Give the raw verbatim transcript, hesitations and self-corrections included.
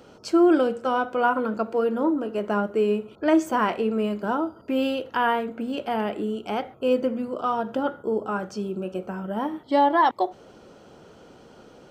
chú lôi to plong nằng cặp bôi nó mấy cái tàu thì lấy xài email đó b i b r e at a w r dot org mấy cái tàu đó do đó cúc